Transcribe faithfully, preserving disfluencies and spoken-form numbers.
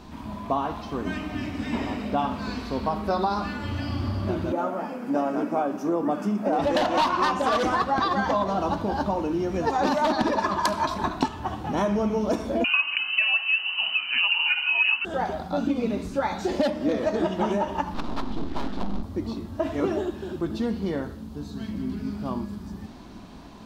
by tree. I'm done. So if I fell out, no, they probably drilled my teeth out. You fall out, I'm calling E M S. nine one one. Right, we'll give you an extraction. Yeah, you do that. Fix you. Yeah, but you're here. This is you, you come